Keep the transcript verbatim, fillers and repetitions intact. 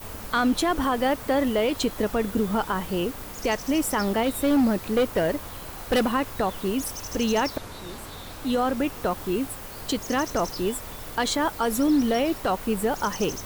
आमच्या भागात तर लय चित्रपटगृह आहे. त्यातले सांगायचे म्हटले तर प्रभात टॉकीज, प्रिया टॉकीज, यॉर्बिट टॉकीज, चित्रा टॉकीज अशा अजून लय टॉकीज आहे.